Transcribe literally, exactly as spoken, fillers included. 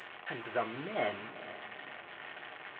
and the men